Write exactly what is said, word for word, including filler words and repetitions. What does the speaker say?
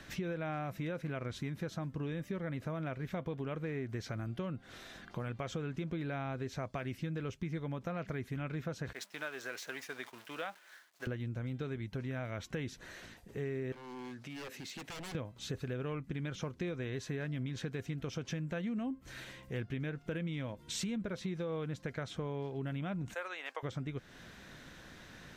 C I O de la ciudad y la Residencia San Prudencio organizaban la rifa popular de, de San Antón. Con el paso del tiempo y la desaparición del hospicio como tal, la tradicional rifa se gestiona desde el Servicio de Cultura del Ayuntamiento de Vitoria-Gasteiz. Eh, el diecisiete de enero se celebró el primer sorteo de ese año mil setecientos ochenta y uno. El primer premio siempre ha sido, en este caso, un animal, un cerdo, y en épocas antiguas